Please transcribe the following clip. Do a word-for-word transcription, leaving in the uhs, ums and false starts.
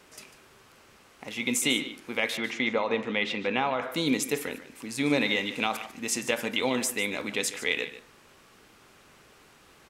As you can see, we've actually retrieved all the information, but now our theme is different. If we zoom in again, you can, this is definitely the orange theme that we just created.